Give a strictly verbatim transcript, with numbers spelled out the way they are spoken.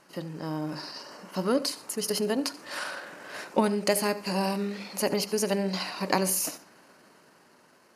Ich bin äh, verwirrt, ziemlich durch den Wind. Und deshalb ähm, seid mir nicht böse, wenn heute alles